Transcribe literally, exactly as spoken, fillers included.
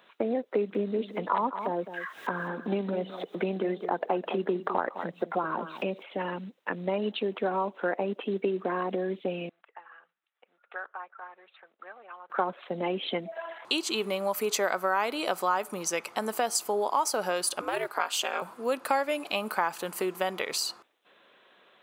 There are food vendors and also uh, numerous vendors of A T V parts and supplies. It's um, a major draw for A T V riders and dirt bike riders from really all across the nation. Each evening will feature a variety of live music, and the festival will also host a motocross show, wood carving, and craft and food vendors.